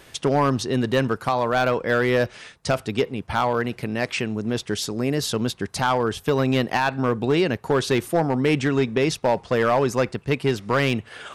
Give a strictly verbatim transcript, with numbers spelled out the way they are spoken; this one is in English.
storms in the Denver, Colorado area. Tough to get any power, any connection with Mister Salinas, so Mister Towers filling in admirably. And, of course, a former Major League Baseball player. I always like to pick his brain